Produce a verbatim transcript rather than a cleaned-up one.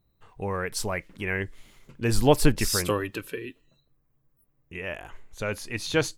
or it's like, you know, there's lots of different story defeat. Yeah, so it's it's just